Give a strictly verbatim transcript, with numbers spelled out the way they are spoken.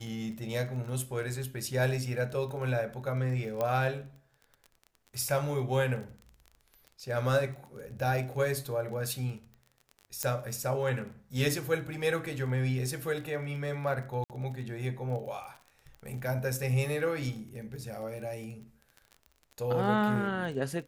y tenía como unos poderes especiales y era todo como en la época medieval. Está muy bueno. Se llama Die Quest o algo así. Está, está bueno. Y ese fue el primero que yo me vi. Ese fue el que a mí me marcó, como que yo dije como, wow, me encanta este género, y empecé a ver ahí todo ah, lo que... Ah, ya sé